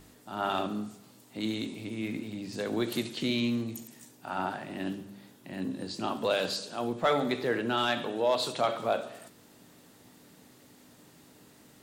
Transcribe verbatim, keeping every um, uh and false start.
Um, he, he he's a wicked king, uh, and and is not blessed. Uh, we probably won't get there tonight, but we'll also talk about